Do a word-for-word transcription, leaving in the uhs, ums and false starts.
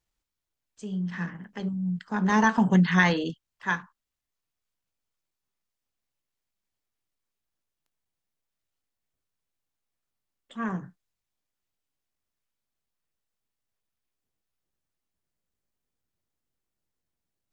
จริงค่ะเป็นความน่ารักของคนไทยค่ะค่ะ